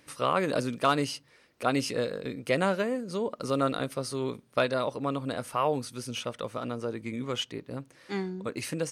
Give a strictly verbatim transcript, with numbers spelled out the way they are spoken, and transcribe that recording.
Frage, also gar nicht, gar nicht äh, generell so, sondern einfach so, weil da auch immer noch eine Erfahrungswissenschaft auf der anderen Seite gegenübersteht. Ja? Mhm. Und ich finde das